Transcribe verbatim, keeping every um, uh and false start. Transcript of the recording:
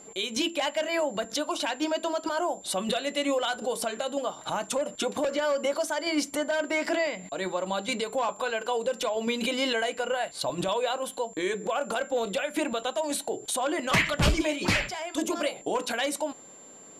ए जी क्या कर रहे हो? बच्चे को शादी में तो मत मारो, समझा ले तेरी औलाद को, सल्टा दूंगा। हाँ छोड़, चुप हो जाओ, देखो सारे रिश्तेदार देख रहे हैं। अरे वर्मा जी देखो आपका लड़का उधर चाउमीन के लिए लड़ाई कर रहा है, समझाओ यार उसको। एक बार घर पहुंच जाए फिर बताता हूँ इसको। साले नाक कटा दी मेरी, तू चुप रहे और छड़ा इसको।